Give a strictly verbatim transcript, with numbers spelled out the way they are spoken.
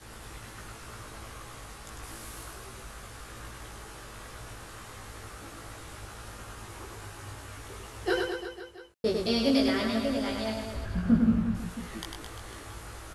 Ê, cái này lại nha, cái này lại nha.